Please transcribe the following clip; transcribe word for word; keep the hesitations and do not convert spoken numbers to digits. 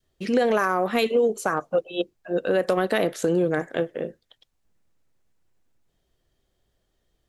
เรื่องราวให้ลูกสาวตัวเองเออเออตรงนั้นก็แอบซึ้งอยู่นะเออเออ